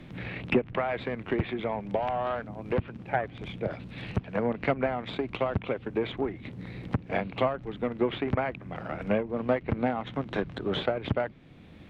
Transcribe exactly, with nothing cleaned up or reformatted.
get price increases on bar and on different types of stuff. And they want to come down and see Clark Clifford this week. And Clark was going to go see McNamara, and they were going to make an announcement that was satisfactory